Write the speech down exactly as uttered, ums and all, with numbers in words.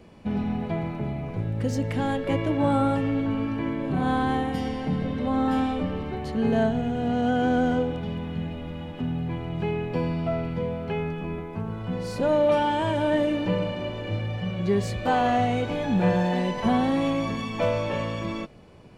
'Cause I can't get the one I want to love, so I'm just biding my time.